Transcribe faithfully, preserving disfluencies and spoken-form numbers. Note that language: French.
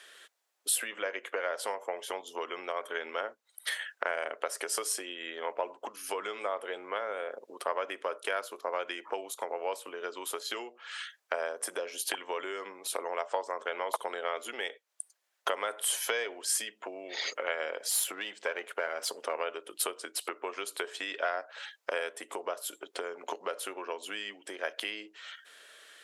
suivre la récupération en fonction du volume d'entraînement. Euh, parce que ça, c'est on parle beaucoup de volume d'entraînement euh, au travers des podcasts, au travers des posts qu'on va voir sur les réseaux sociaux, euh, tu sais, d'ajuster le volume selon la force d'entraînement où ce qu'on est rendu, mais comment tu fais aussi pour euh, suivre ta récupération au travers de tout ça? Tu sais, tu peux pas juste te fier à euh, tes courbatures, t'as une courbature aujourd'hui ou tes raquets.